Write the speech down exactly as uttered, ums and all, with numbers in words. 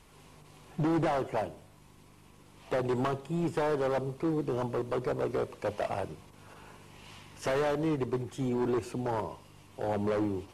diidalkan dan dimaki saya dalam tu dengan berbagai-bagai perkataan. Saya ni dibenci oleh semua orang Melayu.